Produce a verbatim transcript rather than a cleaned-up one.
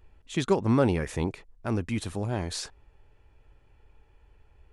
She's got the money, I think, and the beautiful house.